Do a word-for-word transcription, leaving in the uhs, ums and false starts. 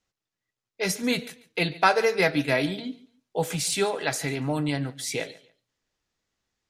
Smith, el padre de Abigail, ofició la ceremonia nupcial.